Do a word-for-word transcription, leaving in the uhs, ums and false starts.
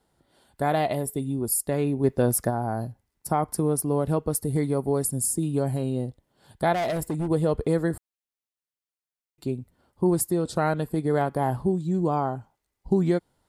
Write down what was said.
God, I ask that you would stay with us, God. Talk to us, Lord. Help us to hear your voice and see your hand. God, I ask that you would help every who is still trying to figure out, God, who you are, who you're,